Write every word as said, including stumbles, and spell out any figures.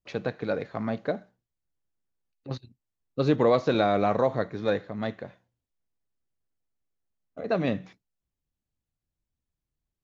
horchata que la de Jamaica. No sé, no sé si probaste la, la roja, que es la de Jamaica. A mí también.